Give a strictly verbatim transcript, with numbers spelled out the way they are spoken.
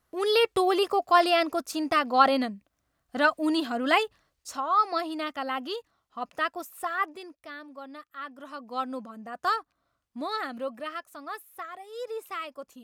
उनले टोलीको कल्याणको चिन्ता गरेनन् र उनीहरूलाई छ महिनाका लागि हप्ताको सात दिन काम गर्न आग्रह गर्नुभन्दा त म हाम्रो ग्राहकसँग साह्रै रिसाएको थिएँ।